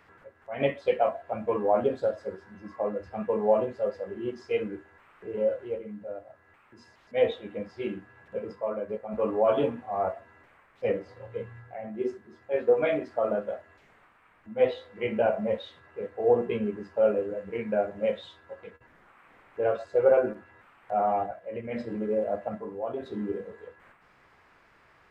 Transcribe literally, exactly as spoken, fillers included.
finite set of control volume sources. This is called as control volume source. Each cell here, here in the this mesh you can see that is called as a control volume or cells. Okay, and this this mesh domain is called as a mesh grid or mesh. The whole thing it is called as a grid or mesh. Okay, there are several uh, elements will be there. Uh, control volumes will be there. Okay.